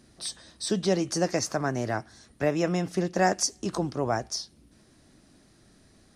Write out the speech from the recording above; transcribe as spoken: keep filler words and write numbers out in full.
suggerits d'aquesta manera, prèviament filtrats i comprovats.